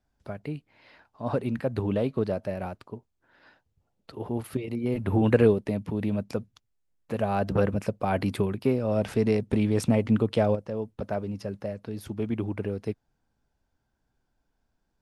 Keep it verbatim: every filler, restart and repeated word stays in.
Party. और इनका धुलाई हो जाता है रात को। तो फिर ये ढूंढ रहे होते हैं पूरी मतलब रात भर, मतलब पार्टी छोड़ के, और फिर प्रीवियस नाइट इनको क्या होता है वो पता भी नहीं चलता है, तो ये सुबह भी ढूंढ रहे होते हैं।